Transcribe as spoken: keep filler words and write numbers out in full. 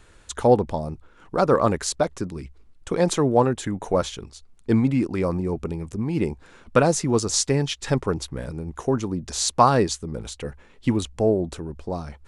is called upon, rather unexpectedly, to answer one or two questions immediately on the opening of the meeting, but as he was a stanch temperance man and cordially despised the minister, he was bold to reply.